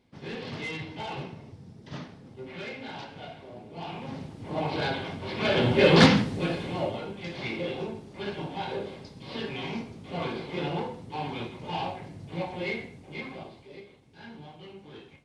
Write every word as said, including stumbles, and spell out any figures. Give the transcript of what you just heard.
This is Adam. The train now platform one, cross at Pleasant Hill, Westmoreland, Gypsy Hill, Crystal Palace, Sydenham, Forest Hill, Monmouth Park, Brockley, Newcastle Gate, and London Bridge.